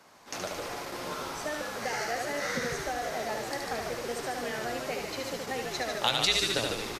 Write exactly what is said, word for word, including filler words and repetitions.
आमची सुद्धा इच्छा आमची सुद्धा